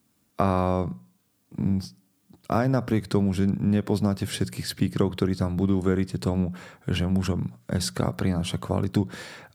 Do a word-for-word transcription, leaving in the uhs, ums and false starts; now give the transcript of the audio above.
A aj napriek tomu, že nepoznáte všetkých speakerov, ktorí tam budú, veríte tomu, že mužom bodka es ká prináša kvalitu